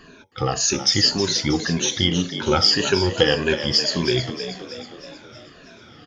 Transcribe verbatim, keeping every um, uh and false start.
Klassizismus, Jugendstil, klassische Moderne bis zum Leben.